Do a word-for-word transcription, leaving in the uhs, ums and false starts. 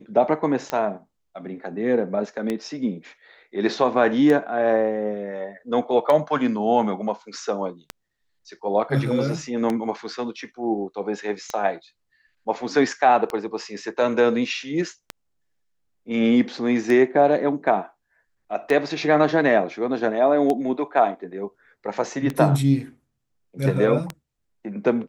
dá para começar a brincadeira basicamente o seguinte, ele só varia é, não colocar um polinômio, alguma função ali. Você coloca, uhum. digamos assim, uma função do tipo, talvez, heaviside. Uma função escada, por exemplo, assim, você está andando em X, em Y e Z, cara, é um K. Até você chegar na janela. Chegou na janela, é um, muda o K, entendeu? Para facilitar. Entendi. Entendeu? Uhum. Então,